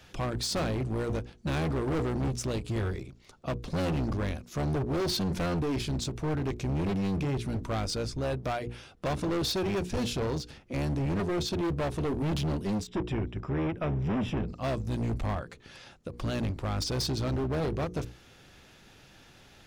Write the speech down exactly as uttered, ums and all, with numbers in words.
Park site where the Niagara River meets Lake Erie. A planning grant from the Wilson Foundation supported a community engagement process led by Buffalo City officials and the University of Buffalo Regional Institute to create a vision of the new park. The planning process is underway, but the